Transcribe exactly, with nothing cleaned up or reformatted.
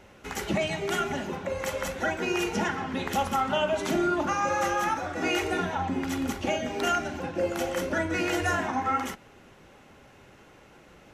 Can't nothing hurt me down because my love is too high for me now. Can't nothing bring me down.